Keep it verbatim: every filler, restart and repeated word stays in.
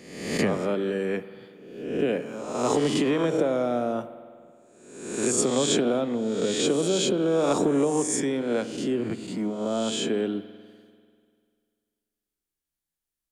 אבל אנחנו מכירים את הרצונות שלנו בהקשר הזה של אנחנו לא רוצים להכיר בקיומה של